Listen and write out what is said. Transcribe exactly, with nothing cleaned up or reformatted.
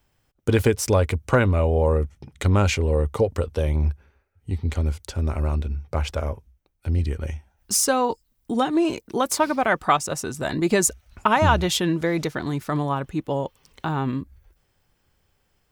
But if it's like a promo or a commercial or a corporate thing, you can kind of turn that around and bash that out immediately. So let me, let's talk about our processes then, because I audition very differently from a lot of people. Um,